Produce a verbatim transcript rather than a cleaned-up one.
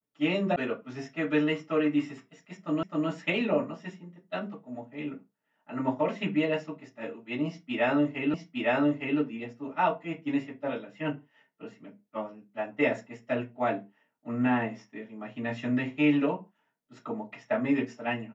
quieren dar, pero pues es que ves la historia y dices, es que esto no, esto no es Halo, no se siente tanto como Halo. A lo mejor si vieras lo que está, hubiera inspirado en Halo, inspirado en Halo, dirías tú, ah, ok, tiene cierta relación. Pero si me planteas que es tal cual una este, reimaginación de Halo, pues como que está medio extraño.